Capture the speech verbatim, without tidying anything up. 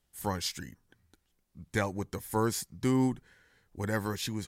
Front Street. Dealt with the first dude, whatever. She was